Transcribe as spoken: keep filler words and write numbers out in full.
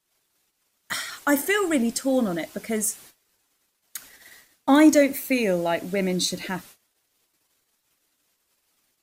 I feel really torn on it because I don't feel like women should have